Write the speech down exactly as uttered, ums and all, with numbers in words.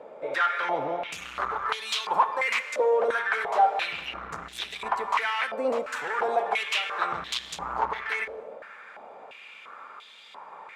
जाटों हूँ तेरी हो तेरी तोड़ लगे जाती जिंदगी च प्यार दी थोड़ लगे जाती तेरी